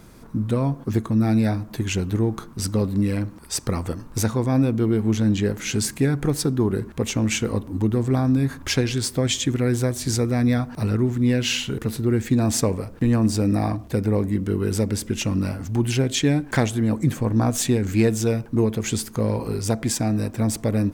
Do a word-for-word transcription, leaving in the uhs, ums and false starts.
do wykonania tychże dróg zgodnie z prawem. Zachowane były w urzędzie wszystkie procedury, począwszy od budowlanych, przejrzystości w realizacji zadania, ale również procedury finansowe. Pieniądze na te drogi były zabezpieczone w budżecie, każdy miał informacje, wiedzę, było to wszystko zapisane transparentnie